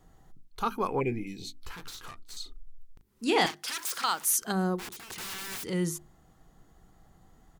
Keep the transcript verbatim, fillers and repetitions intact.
Talk about one of these tax cuts. Yeah, tax cuts uh, is